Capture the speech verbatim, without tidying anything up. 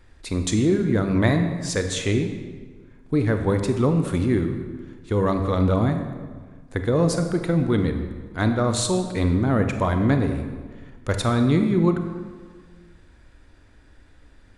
"'Ting to you, young man," said she. "We have waited long for you, your uncle and I. The girls have become women, and are sought in marriage by many, but I knew you would